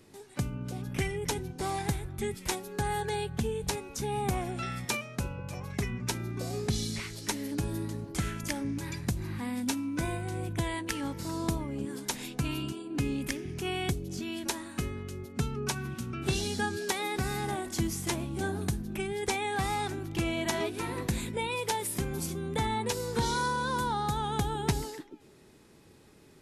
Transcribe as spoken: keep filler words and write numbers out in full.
그댄 따뜻한 맘에 기댄 채 가끔은 투정만 하는 내가 미워 보여 힘이 들겠지만 이것만 알아주세요. 그대와 함께라야 내가 숨 쉰다는 걸.